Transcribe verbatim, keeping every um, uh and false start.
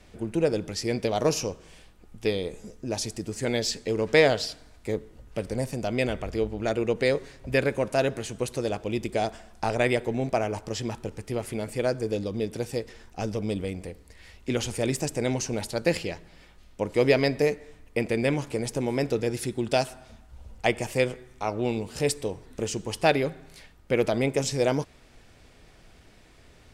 La cultura del presidente Barroso, de las instituciones europeas que pertenecen también al Partido Popular Europeo, de recortar el presupuesto de la política agraria común para las próximas perspectivas financieras desde el dos mil trece al dos mil veinte. Y los socialistas tenemos una estrategia, porque obviamente entendemos que en este momento de dificultad hay que hacer algún gesto presupuestario, pero también consideramos